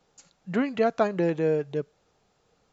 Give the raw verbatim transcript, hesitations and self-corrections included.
during their time the the the